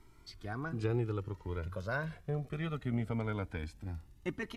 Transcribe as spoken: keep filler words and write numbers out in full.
Si chiama? Gianni della Procura. Che cos'ha? È un periodo che mi fa male la testa. E perché